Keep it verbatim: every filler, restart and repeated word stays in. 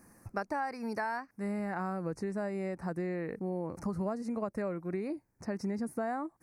마타리입니다. 네, 아, 며칠 사이에 다들 뭐 더 좋아지신 것 같아요, 얼굴이. 잘 지내셨어요?